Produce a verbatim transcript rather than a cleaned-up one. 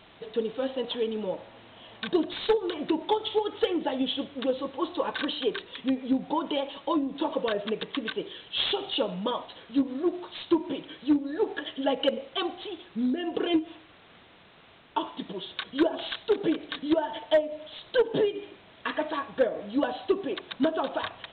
the twenty-first century anymore. The, so many, the cultural things that you should, you're supposed to appreciate, you, you go there, all you talk about is negativity. Shut your mouth. You look stupid. You look like an empty membrane octopus. You are stupid. You are a stupid Akata girl. You are stupid. Matter of fact,